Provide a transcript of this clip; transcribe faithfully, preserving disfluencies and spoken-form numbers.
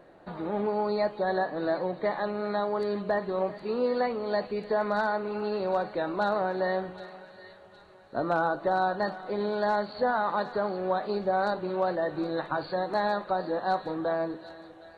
يتلألأ كأنه البدر في ليلة تمامه وكماله فما كانت إلا ساعة وإذا بولد الحسنى قد أقبل